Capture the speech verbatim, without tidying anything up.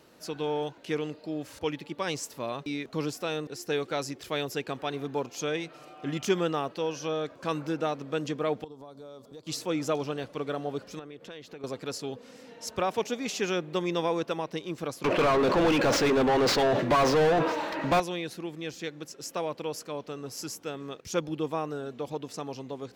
Co do kierunków polityki państwa i korzystając z tej okazji trwającej kampanii wyborczej, liczymy na to, że kandydat będzie brał pod uwagę w jakichś swoich założeniach programowych przynajmniej część tego zakresu spraw. Oczywiście, że dominowały tematy infrastrukturalne, komunikacyjne, bo one są bazą. Bazą jest również jakby stała troska o ten system przebudowany dochodów samorządowych,